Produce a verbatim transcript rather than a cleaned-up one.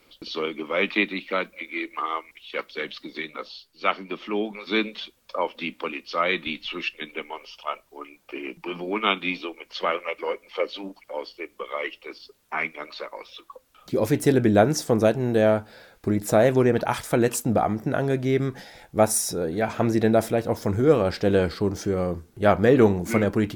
Es soll Gewalttätigkeiten gegeben haben. Ich habe selbst gesehen, dass Sachen geflogen sind auf die Polizei, die zwischen den Demonstranten und den Bewohnern, die so mit zweihundert Leuten versucht, aus dem Bereich des Eingangs herauszukommen. Die offizielle Bilanz von Seiten der Polizei wurde ja mit acht verletzten Beamten angegeben. Was ja, haben Sie denn da vielleicht auch von höherer Stelle schon für ja, Meldungen von der Politik